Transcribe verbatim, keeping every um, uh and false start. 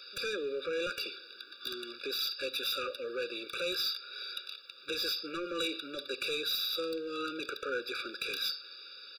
Okay, we were very lucky. Uh, these edges are already in place. This is normally not the case, so uh, let me prepare a different case.